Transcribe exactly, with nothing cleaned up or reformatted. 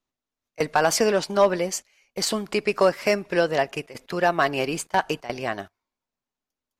El Palacio de los Nobles es un típico ejemplo de la arquitectura manierista italiana.